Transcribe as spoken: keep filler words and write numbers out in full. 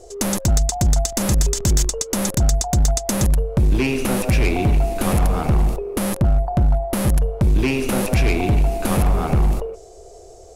Leaf of tree, Colorado. Leaf of tree, Colorado.